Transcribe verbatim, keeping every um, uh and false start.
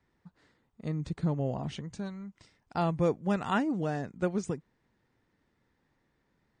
in Tacoma, Washington. Uh, but when I went, there was like